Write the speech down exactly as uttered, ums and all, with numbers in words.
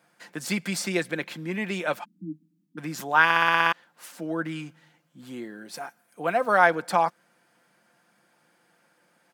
that Z P C has been a community of hope for these last forty years. Whenever I would talk